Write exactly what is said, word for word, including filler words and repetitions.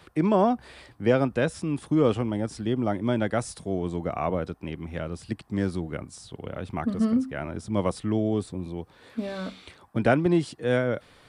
immer währenddessen, früher schon mein ganzes Leben lang, immer in der Gastro so gearbeitet nebenher. Das liegt mir so ganz so, ja. Ich mag mhm. das ganz gerne. Ist immer was los und so. Ja. Und dann bin ich äh,